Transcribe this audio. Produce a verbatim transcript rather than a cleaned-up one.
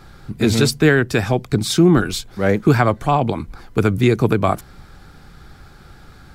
is mm-hmm. just there to help consumers right. who have a problem with a vehicle they bought.